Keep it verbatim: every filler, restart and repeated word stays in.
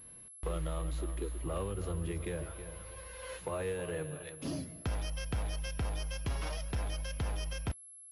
नाम सबके फ्लावर समझे क्या, फायर है।